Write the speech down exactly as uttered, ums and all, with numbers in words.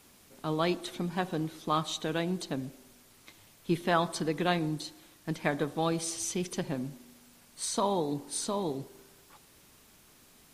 A light from heaven flashed around him. He fell to the ground and heard a voice say to him, "Saul, Saul,